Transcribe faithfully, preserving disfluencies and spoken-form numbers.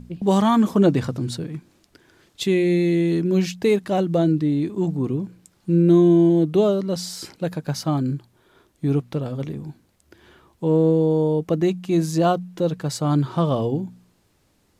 بحران خو نه دی ختم شوی چې موږ تیر کال باندې وګورو نو دولس لکه کسان یورپ ته راغلي وو او په دې کې زیاتر کسان هغه وو